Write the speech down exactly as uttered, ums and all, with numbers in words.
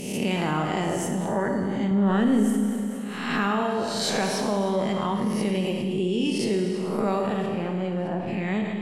stand out as important. And one is how stressful and all-consuming it can be to grow up in a family with a parent